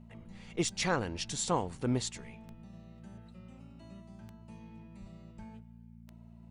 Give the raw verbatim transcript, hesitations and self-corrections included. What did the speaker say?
is challenged to solve the mystery.